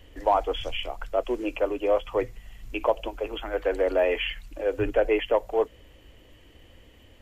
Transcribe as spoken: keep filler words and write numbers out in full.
változtassak. Tehát tudni kell ugye azt, hogy mi kaptunk egy huszonöt ezer lejes büntetést, akkor